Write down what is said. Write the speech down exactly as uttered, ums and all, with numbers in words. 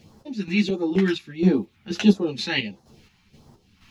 And these are the lures for you. That's just what I'm saying.